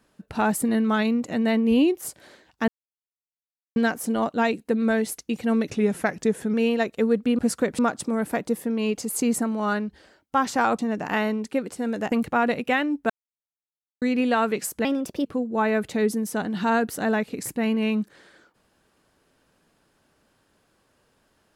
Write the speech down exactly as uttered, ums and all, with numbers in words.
the person in mind and their needs. And that's not like the most economically effective for me. Like it would be prescription much more effective for me to see someone, bash out and at the end, give it to them and then think about it again. But I really love explaining to people why I've chosen certain herbs. I like explaining